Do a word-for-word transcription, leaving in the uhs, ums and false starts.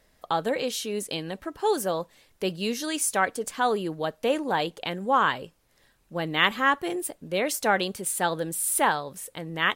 other issues in the proposal, they usually start to tell you what they like and why. When that happens, they're starting to sell themselves, and that